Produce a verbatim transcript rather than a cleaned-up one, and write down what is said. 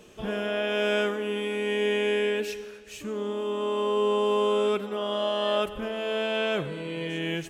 perish, should not perish,